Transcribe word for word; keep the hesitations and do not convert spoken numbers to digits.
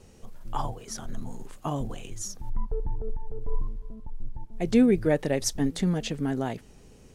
Always on the move, always. I do regret that I've spent too much of my life